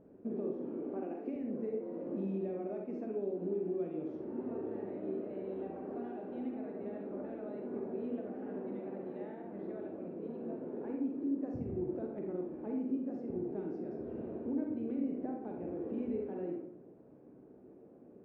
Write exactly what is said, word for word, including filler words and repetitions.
para la gente y la verdad que es algo muy muy valioso. El, eh, la persona lo tiene que retirar, el correo lo va a distribuir, la persona lo tiene que retirar, se lleva a la policlínica. Hay distintas circunstancias, eh, perdón, hay distintas circunstancias. Una primera etapa que refiere a la